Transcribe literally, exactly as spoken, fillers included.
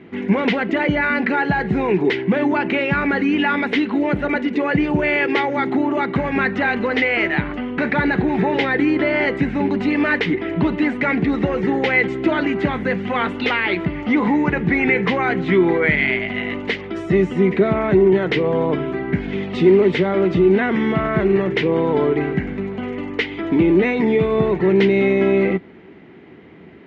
Mwambwata yanka la zungu Mewake amalila masiku onsa machitoliwe Mawakuru ako matagonera Kakana kuvu mwaride Chizungu chimachi Good things come to those who wait Tolly chose the first life You would have been a graduate Sisi kanyato Chino chalo chinamano tori Ninenyo kone